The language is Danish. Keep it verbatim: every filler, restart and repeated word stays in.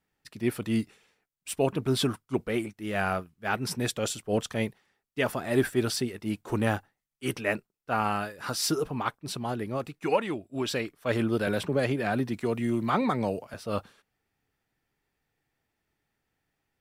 i det, fordi sporten er blevet så global. Det er verdens næststørste sportsgren. Derfor er det fedt at se, at det ikke kun er et land, der har siddet på magten så meget længere. Og det gjorde de jo, U S A, for helvede. Lad os nu være helt ærlige. Det gjorde de jo i mange, mange år. Altså,